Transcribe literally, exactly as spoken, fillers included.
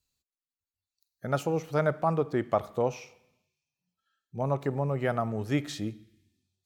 Ένας φόβος που θα είναι πάντοτε υπαρκτός, μόνο και μόνο για να μου δείξει